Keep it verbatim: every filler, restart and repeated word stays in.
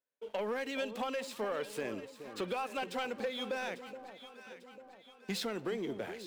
already been punished for our sins. So God's not trying to pay you back. He's trying to bring you back.